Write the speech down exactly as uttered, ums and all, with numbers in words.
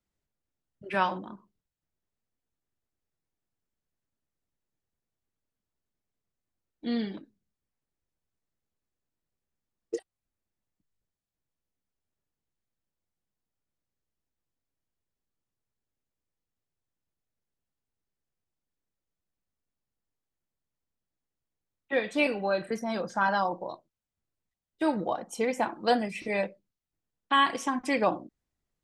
你知道吗？嗯，是这个，我之前有刷到过。就我其实想问的是，他像这种。